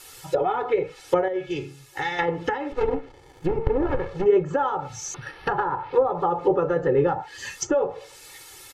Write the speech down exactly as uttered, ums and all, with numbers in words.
दबा के पढ़ाई की and time to the exams वो अब आपको पता चलेगा। सो